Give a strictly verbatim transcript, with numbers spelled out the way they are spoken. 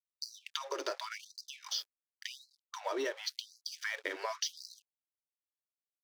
portadores, como había visto en Mouse.